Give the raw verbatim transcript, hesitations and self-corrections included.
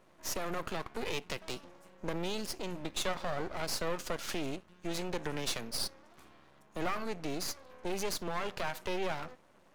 seven o'clock to eight thirty. The meals in Bhiksha Hall are served for free using the donations. Along with this, there is a small cafeteria